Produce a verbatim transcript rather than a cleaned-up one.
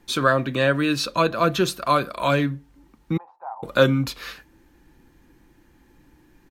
surrounding areas. I, I just, I, I missed out, and